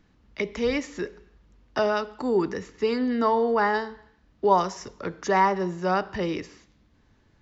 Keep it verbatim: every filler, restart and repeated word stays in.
It is a good thing no one was addressed the place.